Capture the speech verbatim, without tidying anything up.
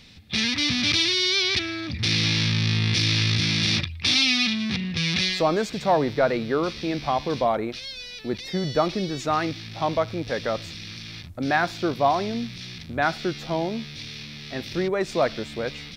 So on this guitar, we've got a European poplar body with two Duncan design humbucking pickups, a master volume, master tone, and three-way selector switch.